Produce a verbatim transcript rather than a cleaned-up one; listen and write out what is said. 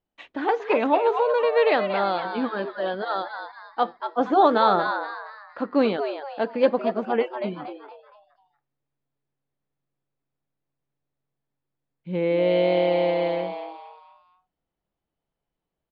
確かにほんまそんなレベルやんな、日本やったらな。あ、あ、そうなん。書くんや。あ、くやっぱ書かされるんや。へえ。